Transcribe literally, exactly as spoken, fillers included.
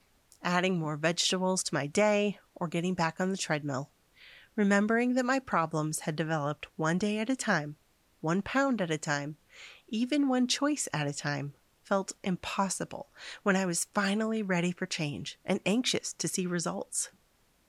adding more vegetables to my day, or getting back on the treadmill, remembering that my problems had developed one day at a time, one pound at a time, even one choice at a time, felt impossible when I was finally ready for change and anxious to see results.